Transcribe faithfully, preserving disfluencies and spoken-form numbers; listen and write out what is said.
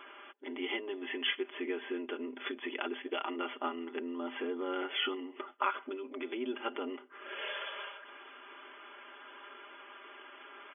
Wenn die Hände ein bisschen schwitziger sind, dann fühlt sich alles wieder anders an. Wenn man selber schon acht Minuten gewedelt hat, dann